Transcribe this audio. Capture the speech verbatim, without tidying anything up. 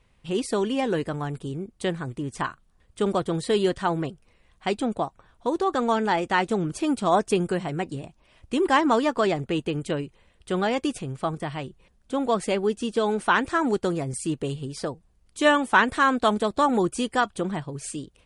起訴呢一類嘅案件進行調查。中國仲需要透明。喺中國好多嘅案例，大眾唔清楚證據係乜嘢，點解某一個人被定罪？仲有一啲情況就係、是、中國社會之中反貪活動人士被起訴，將反貪當作當務之急總係好事。